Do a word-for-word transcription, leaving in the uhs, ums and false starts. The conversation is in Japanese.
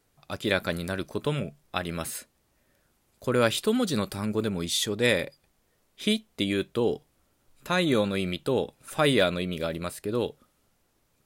明らかになることもあります。これは一文字の単語でも一緒で、火っていうと太陽の意味とファイヤーの意味がありますけど、